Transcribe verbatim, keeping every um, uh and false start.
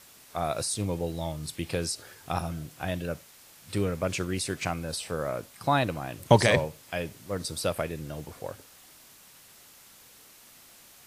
uh, assumable loans because um, I ended up doing a bunch of research on this for a client of mine. Okay. So I learned some stuff I didn't know before.